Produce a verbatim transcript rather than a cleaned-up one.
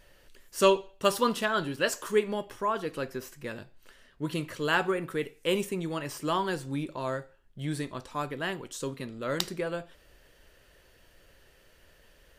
So plus one challengers, let's create more projects like this together. We can collaborate and create anything you want as long as we are using our target language, so we can learn together.